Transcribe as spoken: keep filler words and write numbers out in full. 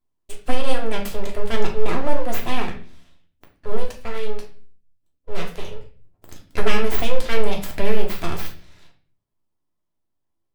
prayed on Neptune to confirm that no one was there, only to find nothing. Around the same time they experienced this,